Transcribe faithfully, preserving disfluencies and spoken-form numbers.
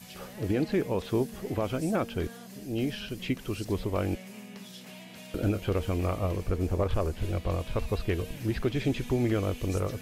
Więcej osób uważa inaczej niż ci, którzy głosowali przepraszam, na prezydenta Warszawy, czyli na pana Trzaskowskiego. Blisko dziesięć i pół miliona